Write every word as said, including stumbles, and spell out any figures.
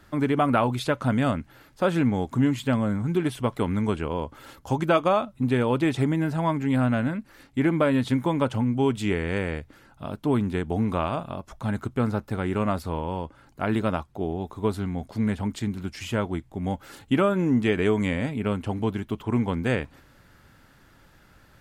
들이 막 나오기 시작하면 사실 뭐 금융시장은 흔들릴 수밖에 없는 거죠. 거기다가 이제 어제 재미있는 상황 중에 하나는 이른바 이제 증권가 정보지에 아, 또 이제 뭔가 아, 북한의 급변 사태가 일어나서 난리가 났고 그것을 뭐 국내 정치인들도 주시하고 있고 뭐 이런 이제 내용의 이런 정보들이 또 도른 건데